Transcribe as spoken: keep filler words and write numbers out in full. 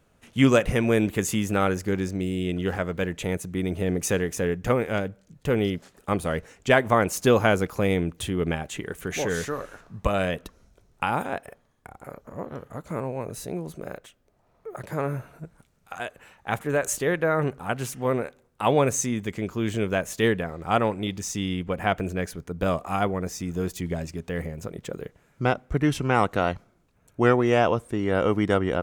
you let him win because he's not as good as me and you have a better chance of beating him, et cetera, et cetera. Tony, uh, Tony I'm sorry, Jack Vaughn still has a claim to a match here for well, sure. sure. But I I, I kind of want a singles match. I kind of, after that stare down, I just want to, I want to see the conclusion of that stare down. I don't need to see what happens next with the belt. I want to see those two guys get their hands on each other. Matt, producer Malachi, where are we at with the uh, O V W update?